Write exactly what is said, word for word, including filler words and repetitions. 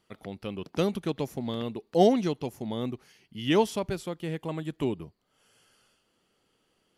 contando o tanto que eu tô fumando, onde eu tô fumando, e eu sou a pessoa que reclama de tudo.